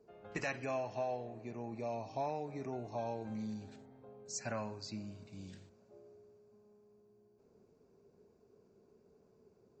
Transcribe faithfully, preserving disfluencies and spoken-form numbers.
که دریاهای رویاهای روحانی سرازیری.